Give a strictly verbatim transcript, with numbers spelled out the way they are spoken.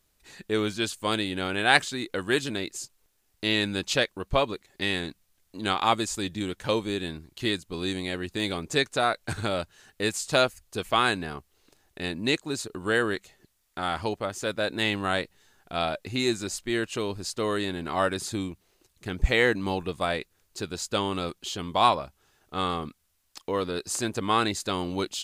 it was just funny, you know, and it actually originates in the Czech Republic. And, you know, obviously due to COVID and kids believing everything on TikTok, uh, it's tough to find now. And Nicholas Roerich, I hope I said that name right, uh, he is a spiritual historian and artist who compared Moldavite to the stone of Shambhala, um, or the Centimani stone, which